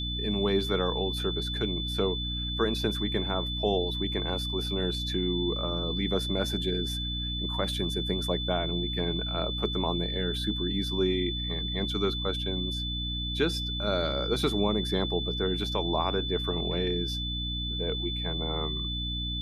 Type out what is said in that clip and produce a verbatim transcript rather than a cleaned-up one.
in ways that our old service couldn't. So, for instance, we can have polls. We can ask listeners to uh, leave us messages and questions and things like that, and we can uh, put them on the air super easily and answer those questions. Just uh, that's just one example, but there are just a lot of different ways that we can um,